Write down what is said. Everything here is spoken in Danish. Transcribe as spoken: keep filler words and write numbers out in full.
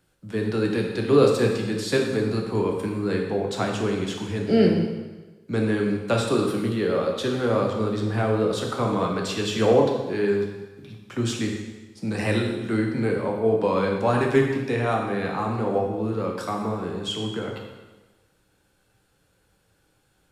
ventede. Det, det lød også til, at de lidt selv ventede på at finde ud af, hvor Taito egentlig skulle hen. Mm. Men øhm, der stod familie og tilhører og sådan noget ligesom herude, og så kommer Mathias Hjort øh, pludselig sådan halvløbende og råber, øh, hvor er det vigtigt det her med armene over hovedet og krammer øh, Solbjørk.